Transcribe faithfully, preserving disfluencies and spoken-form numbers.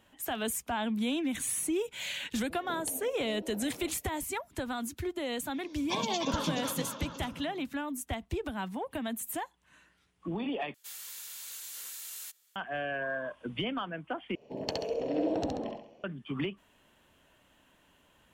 Ça va super bien, merci. Je veux commencer euh, te dire félicitations. Tu as vendu plus de cent mille billets pour euh, ce spectacle-là, Les Fleurs du Tapis. Bravo. Comment tu te sens? Oui, euh, bien, mais en même temps, c'est pas du public.